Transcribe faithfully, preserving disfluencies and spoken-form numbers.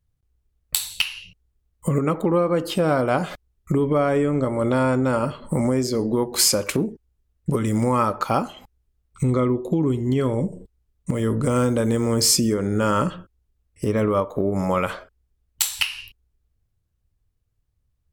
Olunaku lw'abakyala lubaayo nga munaana omwezi ogwokusatu buli mwaka nga lukulu nnyo mu Uganda ne mu nsi yonna era lwa kuwummula.